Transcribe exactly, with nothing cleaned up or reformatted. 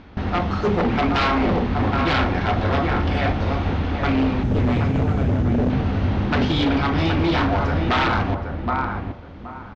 คือผมทำตามผมทำตามอย่างนะครับแต่ว่าอย่างแคบแต่ว่ามันยังไงบางทีมันทำให้ไม่อยากออกจากบ้านออกจากบ้าน